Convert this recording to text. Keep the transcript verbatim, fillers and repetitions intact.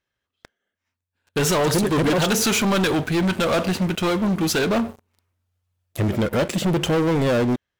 Das ist auch super. Hattest du schon mal eine O P mit einer örtlichen Betäubung, du selber? Ja, mit einer örtlichen Betäubung, ja,